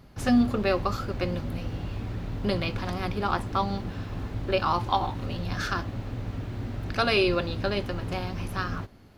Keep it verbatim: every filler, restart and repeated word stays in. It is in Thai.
ซึ่งคุณเบลก็คือเป็นหนึ่งในหนึ่งในพนักงานที่เราอาจจะต้องเลย์ออฟออกอะไรเงี้ยค่ะก็เลยวันนี้ก็เลยจะมาแจ้งให้ทราบ